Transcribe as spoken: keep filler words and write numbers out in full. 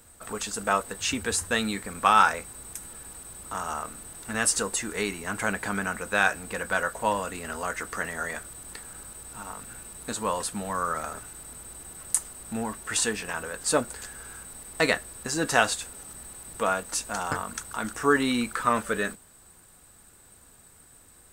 which is about the cheapest thing you can buy, um, and that's still two eighty. I'm trying to come in under that and get a better quality and a larger print area, um, as well as more uh, more precision out of it. So again, this is a test, but um, I'm pretty confident